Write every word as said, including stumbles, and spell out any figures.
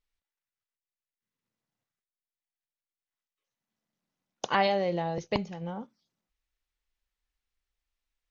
Ah, ya de la despensa, ¿no?